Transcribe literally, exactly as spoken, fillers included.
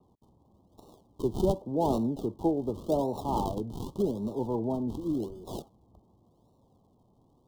To check one, to pull the fell hide, spin over one's ears.